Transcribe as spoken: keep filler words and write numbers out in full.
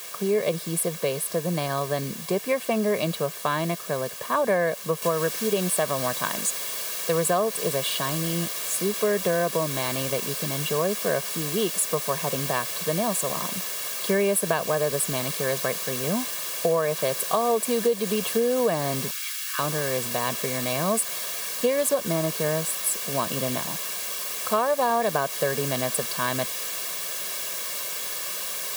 clear adhesive base to the nail, then dip your finger into a fine acrylic powder before repeating several more times. The result is a shiny, super durable mani that you can enjoy for a few weeks before heading back to the nail salon. Curious about whether this manicure is right for you? Or if it's all too good to be true and powder is bad for your nails? Here's what manicurists want you to know. Carve out about thirty minutes of time at